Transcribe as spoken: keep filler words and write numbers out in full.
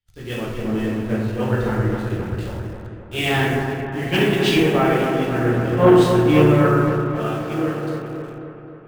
to get like him in because overtime you're just going to kill him. And you're going to get cheated by either the coach, the dealer,